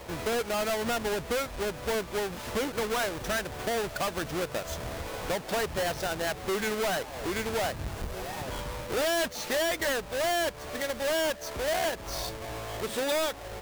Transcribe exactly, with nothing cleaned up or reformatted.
Boot, no, no, remember, we're, boot, we're, we're, we're booting away. We're trying to pull the coverage with us. Don't play pass on that. Boot it away. Boot it away. Blitz, Jaeger, blitz. You're going to blitz, blitz. What's the look?